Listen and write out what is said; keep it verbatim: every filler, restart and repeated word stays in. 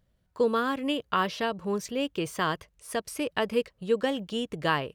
कुमार ने आशा भोंसले के साथ सबसे अधिक युगल गीत गाए।